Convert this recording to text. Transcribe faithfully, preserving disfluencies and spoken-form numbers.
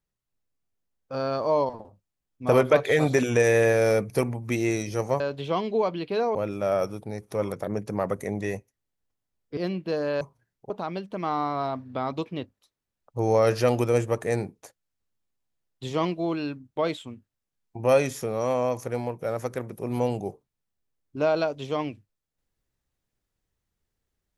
اه آه، طب ما الباك اند فاتحه. اللي بتربط بيه ايه، جافا ديجانجو قبل كده. ولا دوت نت، ولا اتعاملت مع باك اند ايه؟ اند آه، اتعاملت مع مع دوت نت. هو جانجو ده مش باك اند؟ ديجانجو البايثون. بايثون، اه فريم ورك، انا فاكر بتقول مونجو. لا لا ديجانجو.